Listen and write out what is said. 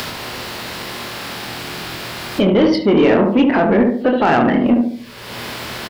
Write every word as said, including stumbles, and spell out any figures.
In this video, we cover the File menu.